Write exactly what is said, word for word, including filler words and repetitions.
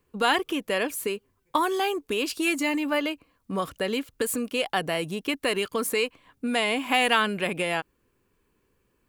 بار کی طرف سے آن لائن پیش کیے جانے والے مختلف قسم کے ادائیگی کے طریقوں سے میں حیران رہ گیا۔